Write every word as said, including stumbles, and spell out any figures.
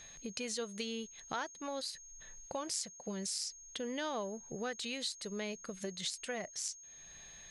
It is of the utmost consequence to know what use to make of the distress.